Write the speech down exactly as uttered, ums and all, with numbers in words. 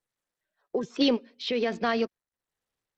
Усім, що я знаю